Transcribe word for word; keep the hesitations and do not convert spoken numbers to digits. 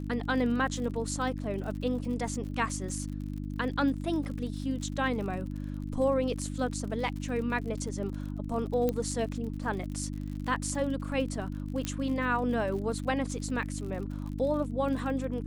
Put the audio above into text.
an unimaginable cyclone of incandescent gases, an unthinkably huge dynamo, pouring its floods of electromagnetism upon all the circling planets. That solar crater, which we now know was when at its maximum, all of one hundred